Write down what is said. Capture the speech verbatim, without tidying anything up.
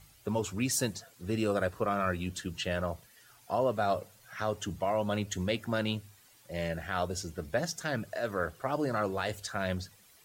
the most recent video that I put on our YouTube channel, all about how to borrow money to make money and how this is the best time ever, probably in our lifetimes,